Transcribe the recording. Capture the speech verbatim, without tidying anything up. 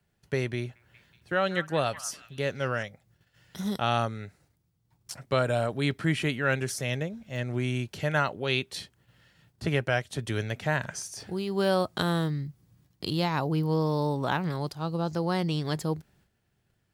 baby. Throw on your gloves. Get in the ring. Um, but uh, we appreciate your understanding, and we cannot wait to get back to doing the cast. We will, um, yeah, we will, I don't know, we'll talk about the wedding. Let's hope